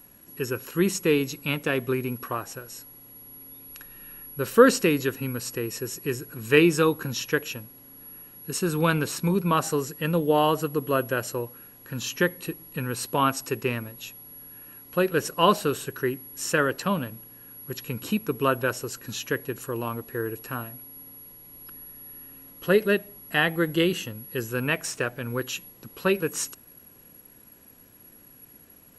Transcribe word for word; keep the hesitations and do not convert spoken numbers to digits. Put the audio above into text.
is a three-stage anti-bleeding process. The first stage of hemostasis is vasoconstriction. This is when the smooth muscles in the walls of the blood vessel constrict in response to damage. Platelets also secrete serotonin, which can keep the blood vessels constricted for a longer period of time. Platelet aggregation is the next step in which the platelets